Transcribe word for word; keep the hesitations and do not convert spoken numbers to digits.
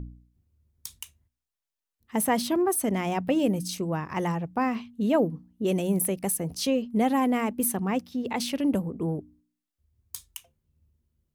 Hasashen masana ya bayyana cewa a Laraba yau yanayin zai kasance na rana bisa maki ashirin da hudu.